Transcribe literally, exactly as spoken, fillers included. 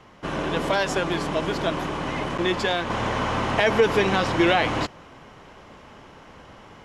the fire service of this country. Nature, everything has to be right.